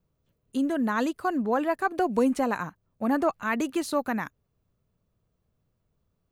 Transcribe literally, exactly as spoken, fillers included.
ᱤᱧ ᱫᱚ ᱱᱟᱹᱞᱤ ᱠᱷᱚᱱ ᱵᱚᱞ ᱨᱟᱠᱟᱵ ᱫᱚ ᱵᱟᱹᱧ ᱪᱟᱞᱟᱜᱼᱟ ᱾ ᱚᱱᱟ ᱫᱚ ᱟᱹᱰᱤ ᱜᱮ ᱥᱚ ᱠᱟᱱᱟ ᱾